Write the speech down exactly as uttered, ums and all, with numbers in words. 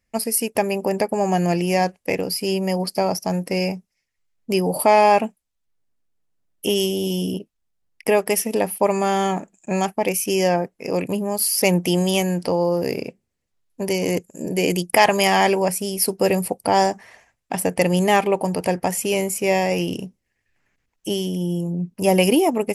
No sé si también cuenta como manualidad, pero sí me gusta bastante dibujar y creo que esa es la forma más parecida o el mismo sentimiento de, de- de dedicarme a algo así súper enfocada hasta terminarlo con total paciencia y, y, y alegría, porque